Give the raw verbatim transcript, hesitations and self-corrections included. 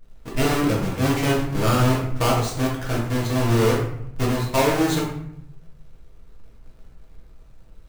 In the ancient non-Protestant countries in Europe, it is always a